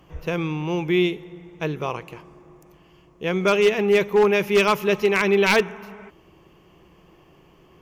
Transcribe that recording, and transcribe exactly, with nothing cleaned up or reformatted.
تم بالبركة. ينبغي أن يكون في غفلة عن العد